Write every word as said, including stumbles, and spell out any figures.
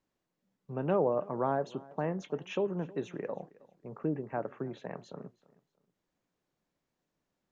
Manoah arrives with plans for the children of Israel, including how to free Samson.